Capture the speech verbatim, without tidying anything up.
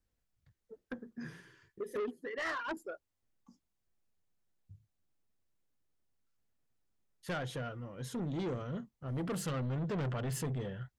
Es el Serasa. Ya, ya, no, es un lío, ¿eh? A mí personalmente me parece que